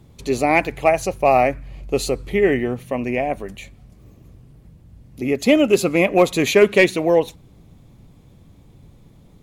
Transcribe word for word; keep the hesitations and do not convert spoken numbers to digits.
It's designed to classify the superior from the average. The intent of this event was to showcase the world's